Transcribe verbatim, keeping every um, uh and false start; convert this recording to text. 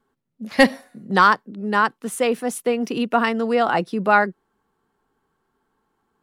not not the safest thing to eat behind the wheel. I Q Bar